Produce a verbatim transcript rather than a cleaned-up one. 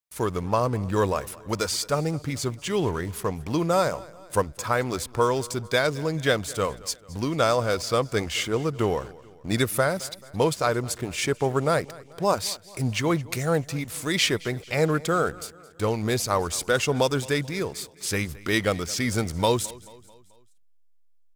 For the mom in your life with a stunning piece of jewelry from Blue Nile. From timeless pearls to dazzling gemstones, Blue Nile has something she'll adore. Need it fast? Most items can ship overnight. Plus, enjoy guaranteed free shipping and returns. Don't miss our special Mother's Day deals. Save big on the season's most